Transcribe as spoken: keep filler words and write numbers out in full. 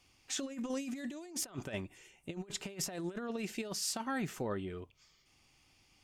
actually believe you're doing something, in which case I literally feel sorry for you.